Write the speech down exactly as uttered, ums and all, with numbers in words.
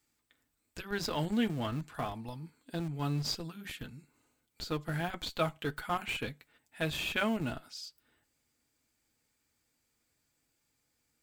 There is only one problem and one solution. So perhaps Doctor Kaushik has shown us